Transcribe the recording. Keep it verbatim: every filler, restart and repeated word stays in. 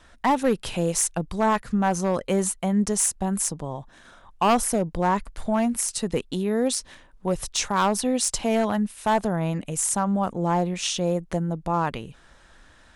every case, a black muzzle is indispensable. Also, black points to the ears, with trousers, tail, and feathering a somewhat lighter shade than the body.